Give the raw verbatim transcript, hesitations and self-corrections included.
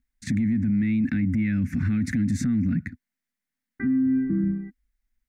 to give you the main idea of how it's going to sound like.